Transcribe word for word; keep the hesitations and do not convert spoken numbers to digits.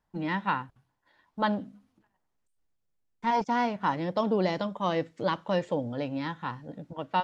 อย่างเนี้ยค่ะมันใช่ใช่ค่ะยังต้องดูแลต้องคอยรับคอยส่งอะไรอย่างเงี้ยค่ะคอยเฝ้า